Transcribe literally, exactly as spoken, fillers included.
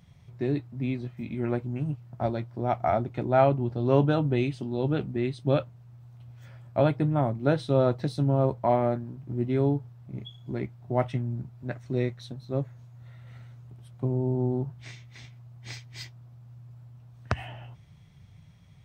these, if you're like me, I like I like it loud with a little bit of bass, a little bit of bass, but I like them loud. Let's uh, test them out on video, like watching Netflix and stuff. Let's go.